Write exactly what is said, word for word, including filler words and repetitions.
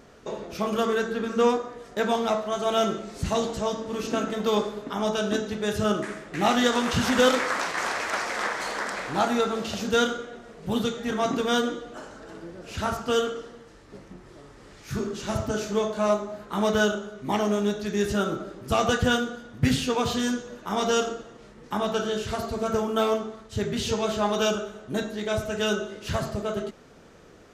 সংগ্রামী নেতৃবৃন্দ এবং আপনারা জানেন সাউথ সাউথ পুরস্কার কিন্তু আমাদের নেত্রী পেয়েছেন নারী এবং শিশুদের নারী এবং শিশুদের প্রযুক্তির মাধ্যমে স্বাস্থ্যের স্বাস্থ্যের সুরক্ষা আমাদের মাননীয় নেত্রী দিয়েছেন, যা দেখেন বিশ্ববাসী আমাদের আমাদের যে স্বাস্থ্য খাতে উন্নয়ন, সেই বিশ্ববাসী আমাদের নেত্রীর কাছ থেকে স্বাস্থ্য খাতে